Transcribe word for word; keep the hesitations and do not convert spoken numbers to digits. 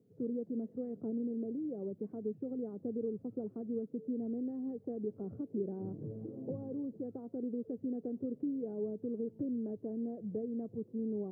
سورية مشروع قانون المالية، واتحاد الشغل يعتبر الفصل الحادي والستين منه سابقة خطيرة. وروسيا تعترض سفينة تركية وتلغي قمة بين بوتين و